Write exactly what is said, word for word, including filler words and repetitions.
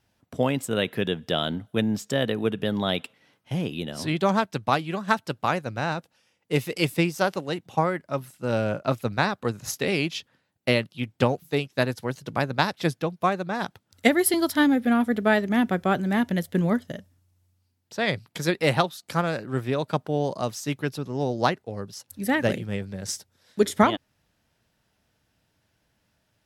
points that I could have done, when instead it would have been like, hey, you know. So you don't have to buy you don't have to buy the map. If if he's at the late part of the of the map or the stage and you don't think that it's worth it to buy the map, just don't buy the map. Every single time I've been offered to buy the map, I bought the map and it's been worth it. Same, because it, it helps kind of reveal a couple of secrets with the little light orbs exactly. that you may have missed. Which is probably